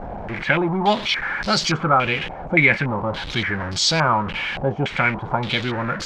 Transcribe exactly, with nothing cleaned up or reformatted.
The telly we watch. That's just about it for yet another Vision on Sound. There's just time to thank everyone at